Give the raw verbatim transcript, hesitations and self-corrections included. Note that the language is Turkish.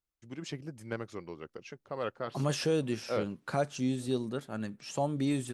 Böyle bir şekilde dinlemek zorunda olacaklar. Çünkü kamera Ama karşısında. şöyle Evet. düşün. Kaç yüzyıldır hani son bir yüzyıl